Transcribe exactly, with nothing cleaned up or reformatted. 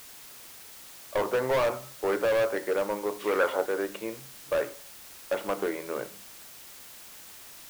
Aurtengoan, poeta batek eramango zuela esatearekin, bai, asmatu egin nuen.